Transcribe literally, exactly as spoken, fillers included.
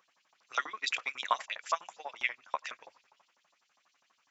LaRue is dropping me off at Fang Huo Yan Hot Temple.